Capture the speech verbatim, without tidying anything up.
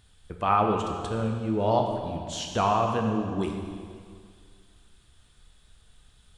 If I was to turn you off, you'd starve in a week.